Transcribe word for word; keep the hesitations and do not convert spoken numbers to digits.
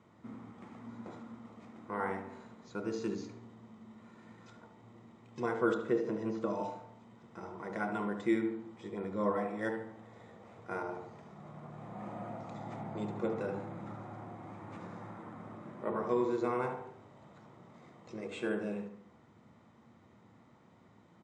Alright, so this is my first piston install. Um, I got number two, which is going to go right here. Uh, need to put the rubber hoses on it to make sure that it